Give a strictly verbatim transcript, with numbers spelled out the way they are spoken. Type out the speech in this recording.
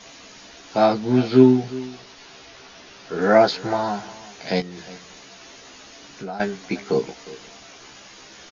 Aguzu, Rajma and Lime Pickle.